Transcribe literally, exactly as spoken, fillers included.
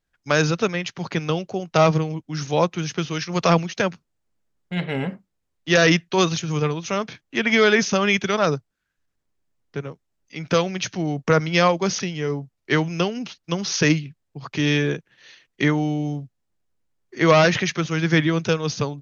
mas exatamente porque não contavam os votos das pessoas que não votavam há muito tempo. Uhum. E aí todas as pessoas votaram no Trump e ele ganhou a eleição e ninguém entendeu nada. Entendeu? Então, tipo, pra mim é algo assim, eu, eu não, não sei, porque eu, eu acho que as pessoas deveriam ter a noção